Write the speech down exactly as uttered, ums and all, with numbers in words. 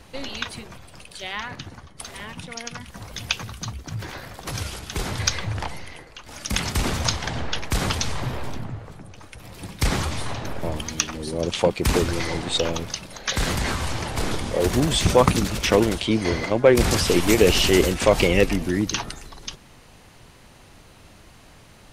Do YouTube Jack, Max or whatever. Oh, why the fuck you put me on the other side? Oh, who's fucking controlling keyboard? Nobody wants to hear that shit and fucking heavy breathing.